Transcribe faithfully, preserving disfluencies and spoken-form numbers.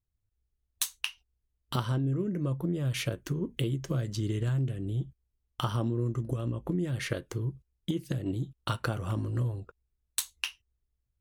Aha mirundi makumi ashatu ei twagiire London, aha murundi gwa makumi ashatu Ethan akaruha munonga.